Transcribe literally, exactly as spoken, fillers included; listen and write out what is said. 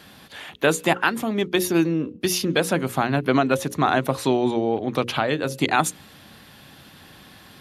dass der Anfang mir ein bisschen, bisschen besser gefallen hat, wenn man das jetzt mal einfach so, so unterteilt. Also die ersten